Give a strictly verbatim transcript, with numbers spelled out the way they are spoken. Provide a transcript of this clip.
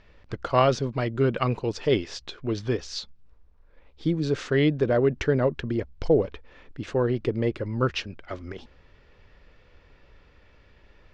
The cause of my good uncle's haste was this. He was afraid that I would turn out to be a poet before he could make a merchant of me.